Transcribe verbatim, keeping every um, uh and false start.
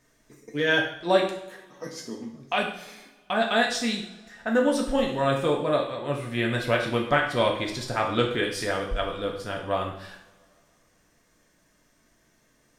Yeah. Like, high school. I, I, I actually, and there was a point where I thought, when I, when I was reviewing this, where I actually went back to Arceus just to have a look at it, see how it, how it looked and how it ran.